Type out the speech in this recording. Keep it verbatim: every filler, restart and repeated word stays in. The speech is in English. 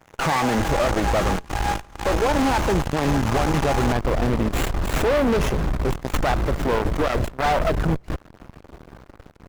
common to every government. But what happens when one governmental entity's sole mission is to stop the flow of drugs while a complete